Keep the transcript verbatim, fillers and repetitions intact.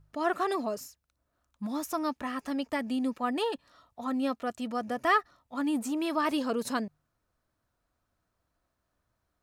पर्खनुहोस्, मसँग प्राथमिकता दिनुपर्ने अन्य प्रतिबद्धता अनि जिम्मेवारीहरू छन्।